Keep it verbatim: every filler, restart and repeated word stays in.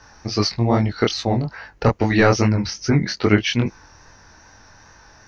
заснуванню Херсона та пов'язаним з цим історичним